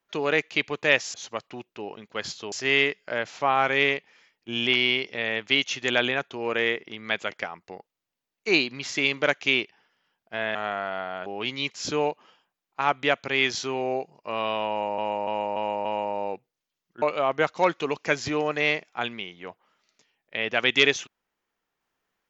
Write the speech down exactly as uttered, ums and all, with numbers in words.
che potesse, soprattutto in questo, se eh, fare le eh, veci dell'allenatore in mezzo al campo, e mi sembra che eh, inizio abbia preso uh, abbia colto l'occasione al meglio. È da vedere su